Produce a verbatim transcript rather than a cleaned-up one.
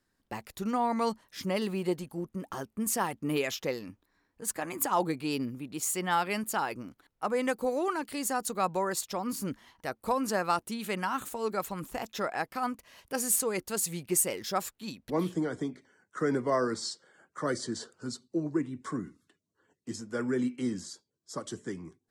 Back to normal, schnell wieder die guten alten Zeiten herstellen. Das kann ins Auge gehen, wie die Szenarien zeigen. Aber in der Corona-Krise hat sogar Boris Johnson, der konservative Nachfolger von Thatcher, erkannt, dass es so etwas wie Gesellschaft gibt. One thing I think coronavirus crisis has already proved is that there really is such a thing